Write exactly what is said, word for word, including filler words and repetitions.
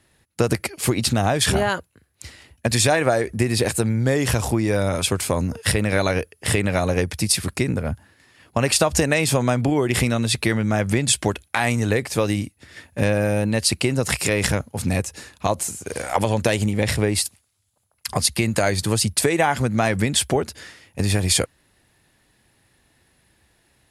dat ik voor iets naar huis ga. Ja. En toen zeiden wij, dit is echt een mega goede soort van generale, generale repetitie voor kinderen. Want ik snapte ineens van mijn broer, die ging dan eens een keer met mij op wintersport eindelijk. Terwijl hij uh, net zijn kind had gekregen, of net, had, uh, hij was al een tijdje niet weg geweest. Had zijn kind thuis. Toen was hij twee dagen met mij op wintersport. En toen zei hij zo...